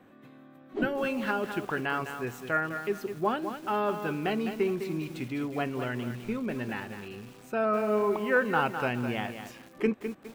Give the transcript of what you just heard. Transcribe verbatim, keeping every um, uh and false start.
Knowing how to pronounce this term is one of the many things you need to do when learning human anatomy, so you're not done yet. Con